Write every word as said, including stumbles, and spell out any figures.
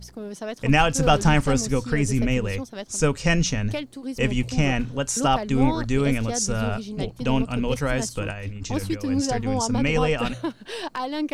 And now it's about time for us to go crazy melee. So Kenshin, if you can, let's stop doing what we're doing and let's, uh, well, don't unmilitarize, but I need you to go and start doing some melee on